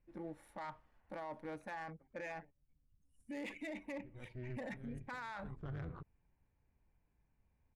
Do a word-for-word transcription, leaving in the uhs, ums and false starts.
truffa, proprio, sempre. Sì, Mi piace, esatto.